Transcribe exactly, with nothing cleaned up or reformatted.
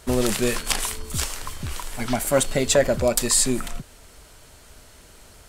a little bit. Like my first paycheck, I bought this suit.